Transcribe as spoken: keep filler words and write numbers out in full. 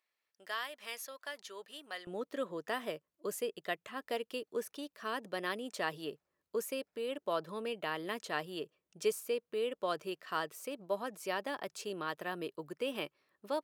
गाय भैंसों का जो भी मलमूत्र होता है उसे इकट्ठा करके उसकी खाद बनानी चाहिए, उसे पेड़ पौधों में डालना चाहिए जिससे पेड़ पौधे खाद से बहुत ज़्यादा अच्छी मात्रा में उगते हैं व